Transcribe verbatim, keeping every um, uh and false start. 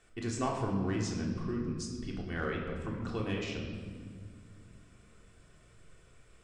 It is not from reason and prudence that people marry, but from inclination.